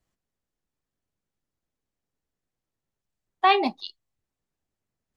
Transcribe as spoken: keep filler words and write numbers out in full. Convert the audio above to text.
তাই নাকি?